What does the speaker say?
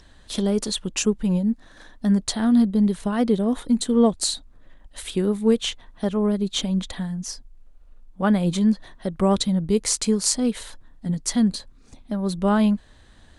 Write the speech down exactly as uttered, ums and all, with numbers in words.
Callators were trooping in, and the town had been divided off into lots, a few of which had already changed hands. One agent had brought in a big steel safe and a tent, and was buying